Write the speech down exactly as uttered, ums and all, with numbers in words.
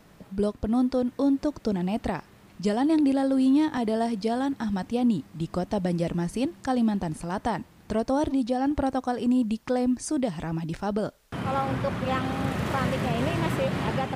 Blok penuntun untuk tunanetra. Jalan yang dilaluinya adalah Jalan Ahmad Yani di Kota Banjarmasin, Kalimantan Selatan. Trotoar di jalan protokol ini diklaim sudah ramah difabel. Kalau untuk yang keramiknya ini masih agak